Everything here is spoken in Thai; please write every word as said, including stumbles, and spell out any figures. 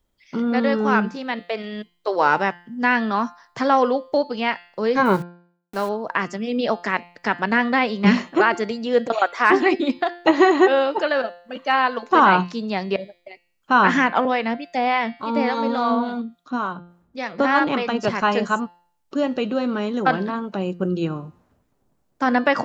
อืแล้วด้วยความที่มมันเป็นตั๋วแบบนั่งเนาะถ้าเราลุกปุ๊บอย่างเงี้ยโอ๊ยค่ะเราอาจจะไม่มีโอกาสกลับมานั่งได้อีกนะเราอาจจะได้ยืนตลอดทางอะไรอย่างเงี้ยเออก็เลยแบบไม่กล้าลุกไปค่ะไหนกินอย่างเดียวเลยค่ะอาหารอร่อยนะพี่แต่อ๋พี่แต่ต้องไปลอองค่ะอย่างถ้าตอนนั้นแอมเป็นไปกับใครฉัดเชิงครับเพื่อนไปด้วยไหมหรือตอนว่านั่งไปคนเดียว ตอนนั้นไป